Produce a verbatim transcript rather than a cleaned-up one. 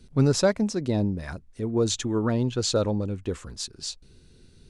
When the seconds again met, it was to arrange a settlement of differences.